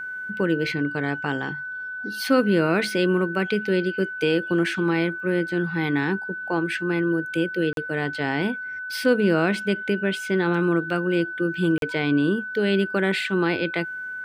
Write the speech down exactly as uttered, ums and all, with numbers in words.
পরিবেশন করার পালা। সো ভিউয়ার্স, এই মুরব্বাটি তৈরি করতে কোনো সময়ের প্রয়োজন হয় না, খুব কম সময়ের মধ্যে তৈরি করা যায়। সো ভিউয়ার্স, দেখতে পাচ্ছেন আমার মুরব্বাগুলি একটু ভেঙে যায়নি। তৈরি করার সময় এটা